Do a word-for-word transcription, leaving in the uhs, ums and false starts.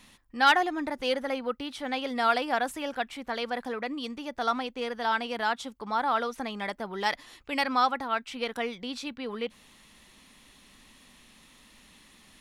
நாடாளுமன்ற தேர்தலை ஒட்டி சென்னையில் நாளை அரசியல் கட்சித் தலைவர்களுடன் இந்திய தலைமை தேர்தல் ஆணையர் ராஜீவ்குமார் ஆலோசனை நடத்தவுள்ளார். பின்னர் மாவட்ட ஆட்சியர்கள், டிஜிபி உள்ளிட்ட